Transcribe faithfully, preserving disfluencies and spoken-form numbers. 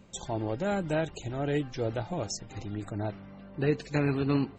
خانواده در کنار جاده ها سپری می کند.